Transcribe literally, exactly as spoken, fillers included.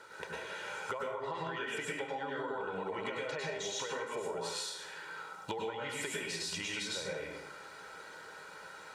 God, we're hungry to feed upon your word, Lord. We've got a table spread before us. Lord, may you feast in Jesus' name.